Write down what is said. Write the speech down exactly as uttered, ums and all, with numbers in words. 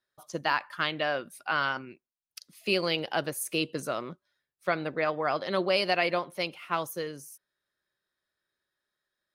to that kind of um, feeling of escapism from the real world in a way that I don't think House's